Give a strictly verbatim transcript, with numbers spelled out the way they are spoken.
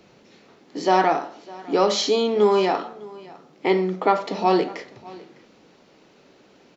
Zara, Yoshinoya and Craftholic